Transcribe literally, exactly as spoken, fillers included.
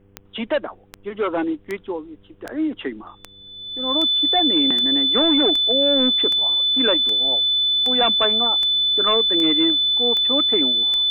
chỉ tết đâu chỉ cho rằng chỉ cho chỉ tết ấy chuyện mà cho nó chỉ tết này này này yêu yêu ôဖြစ်သွားတော့ကြည့်လိုက်တော့ကိုရပိုင်ကကျွန်တော်တို့တငယ်ချင်းကိုဖြိုးထင်ကို